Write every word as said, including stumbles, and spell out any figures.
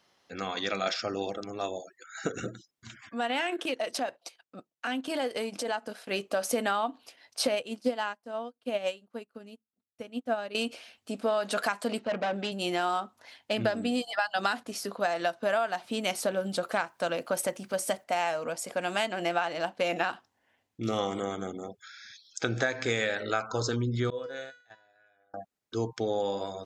No, gliela lascio a loro, non la voglio. Ma neanche, eh, cioè, mh, anche la- il gelato fritto, se no c'è il gelato che è in quei contenitori tipo giocattoli per bambini, no? E i bambini Mm. ne vanno matti su quello, però alla fine è solo un giocattolo e costa tipo sette euro, secondo me non ne vale la pena. No, no, no, no. Tant'è che la cosa migliore è dopo